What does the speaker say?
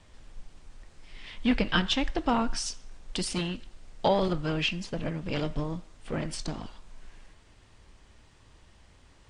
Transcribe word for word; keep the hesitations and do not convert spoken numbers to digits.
You can uncheck the box to see all the versions that are available for install.